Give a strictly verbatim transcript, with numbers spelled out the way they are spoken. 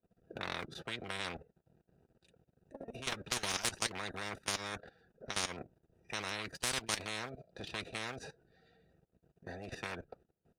Uh, sweet man. He had blue eyes like my grandfather, um, and I extended my hand to shake hands, and he said,